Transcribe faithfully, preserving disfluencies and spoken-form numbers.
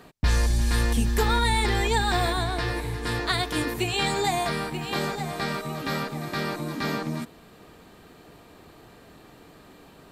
聞こえるよ I can feel it